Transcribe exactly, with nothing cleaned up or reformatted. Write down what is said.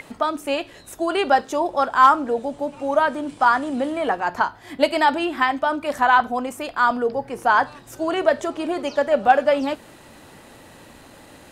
Pump से स्कूली बच्चों और आम लोगों को पूरा दिन पानी मिलने लगा था, लेकिन अभी हैंडपंप के खराब होने से आम लोगों के साथ स्कूली बच्चों की भी दिक्कतें बढ़ गई हैं।